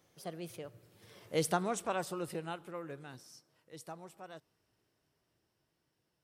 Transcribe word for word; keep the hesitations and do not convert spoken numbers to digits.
Servicio. Estamos para solucionar problemas. Estamos para...